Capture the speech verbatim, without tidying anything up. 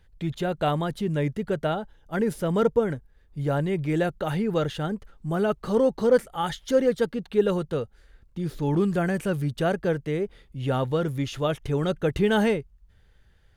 तिच्या कामाची नैतिकता आणि समर्पण याने गेल्या काही वर्षांत मला खरोखरच आश्चर्यचकित केलं होतं. ती सोडून जाण्याचा विचार करते यावर विश्वास ठेवणं कठीण आहे.